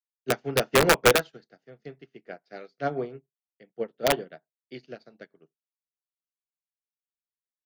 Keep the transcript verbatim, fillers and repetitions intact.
La fundación opera su estación científica Charles Darwin en Puerto Ayora, Isla Santa Cruz.